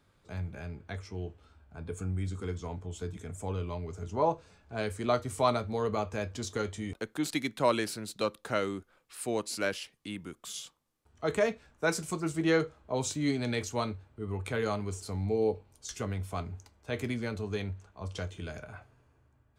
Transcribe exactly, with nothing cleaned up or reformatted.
and, and actual uh, different musical examples that you can follow along with as well. Uh, if you'd like to find out more about that, just go to acoustic guitar lessons dot co forward slash ebooks. Okay, that's it for this video. I will see you in the next one. We will carry on with some more strumming fun. Take it easy until then. I'll chat to you later.